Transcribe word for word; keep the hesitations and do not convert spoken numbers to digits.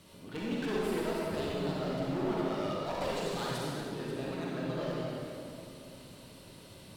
rimelig klog fætter fra Berlin, der havde biologerne opdagelsesrejsen øh, for Danmark, han vandrede af.